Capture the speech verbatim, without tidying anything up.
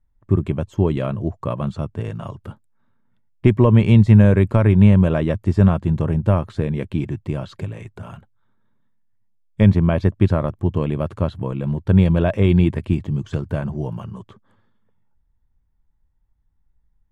pyrkivät suojaan uhkaavan sateen alta. Diplomi-insinööri Kari Niemelä jätti Senaatintorin taakseen ja kiihdytti askeleitaan. Ensimmäiset pisarat putoilivat kasvoille, mutta Niemelä ei niitä kiihtymykseltään huomannut.